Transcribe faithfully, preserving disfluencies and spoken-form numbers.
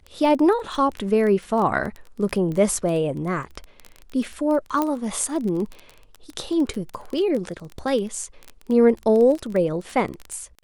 He had not hopped very far, looking this way and that, before all of a sudden he came to a queer little place near an old rail fence.